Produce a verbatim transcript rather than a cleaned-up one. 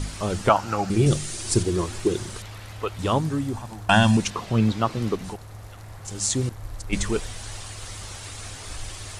I've got no meal, said the North Wind, but yonder you have a ram which coins nothing but gold. As soon as I say to it,